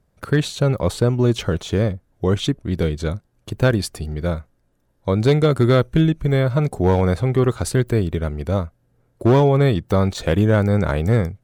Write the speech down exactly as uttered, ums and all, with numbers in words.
크리스천 어셈블리 처치의 월십 리더이자 기타리스트입니다. 언젠가 그가 필리핀의 한 고아원에 선교를 갔을 때 일이랍니다. 고아원에 있던 젤이라는 아이는